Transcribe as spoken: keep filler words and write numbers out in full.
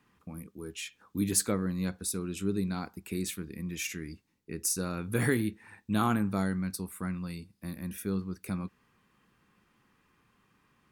point, which we discover in the episode is really not the case for the industry. It's uh, very non-environmental friendly and, and filled with chemicals.